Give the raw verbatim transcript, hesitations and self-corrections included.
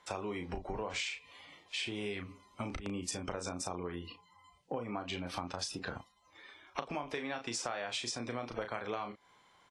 lui bucuroși și împliniți în prezența lui. O imagine fantastică. Acum am terminat Isaia și sentimentul pe care l-am